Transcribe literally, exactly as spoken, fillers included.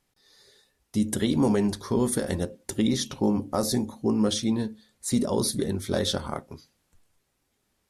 Die Drehmomentkurve einer Drehstrom-Asynchronmaschine sieht aus wie ein Fleischerhaken.